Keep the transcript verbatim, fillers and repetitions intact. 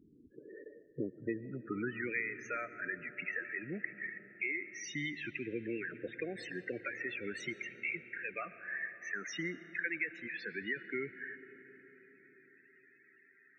Donc Facebook peut mesurer ça à l'aide du pixel Facebook, et si ce taux de rebond est important, si le temps passé sur le site est très bas, c'est un signe très négatif. Ça veut dire que